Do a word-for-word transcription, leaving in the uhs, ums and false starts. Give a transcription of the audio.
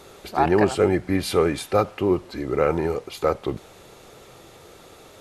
S njemu sam i pisao i statut i branio statut.